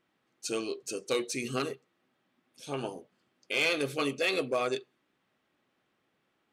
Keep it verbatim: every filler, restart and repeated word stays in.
to to thirteen hundred. Come on. And the funny thing about it,